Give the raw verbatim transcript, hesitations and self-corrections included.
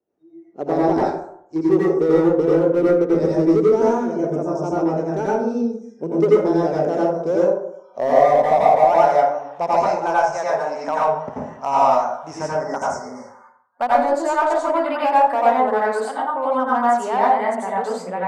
Apakah Ibu donor-donor Amerika yang bersama-sama dengan kami untuk menganggarkan ke bapak-bapak yang bapak yang lansia dari kaum disabilitas ini. Bantuan sosial tersebut diberikan kepada dua ratus enam puluh enam lansia dan seratus sembilan